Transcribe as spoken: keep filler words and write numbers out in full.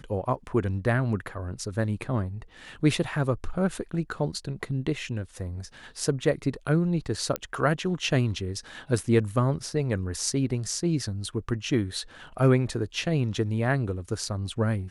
or upward and downward currents of any kind. We should have a perfectly constant condition of things, subjected only to such gradual changes as the advancing and receding seasons would produce, owing to the change in the angle of the sun's rays.